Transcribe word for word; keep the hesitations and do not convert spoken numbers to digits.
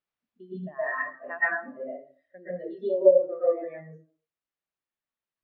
feedback that counted from the people, programs,